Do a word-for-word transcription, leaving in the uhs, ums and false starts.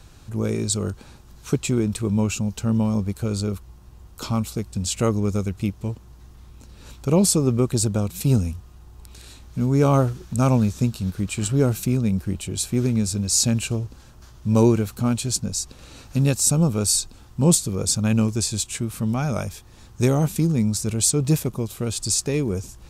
ways or put you into emotional turmoil because of conflict and struggle with other people. But also the book is about feeling. You know, we are not only thinking creatures, we are feeling creatures. Feeling is an essential mode of consciousness. And yet some of us, most of us, and I know this is true for my life, there are feelings that are so difficult for us to stay with